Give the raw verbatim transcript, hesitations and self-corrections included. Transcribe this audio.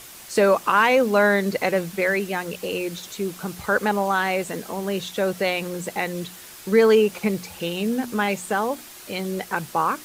So I learned at a very young age to compartmentalize and only show things and really contain myself in a box.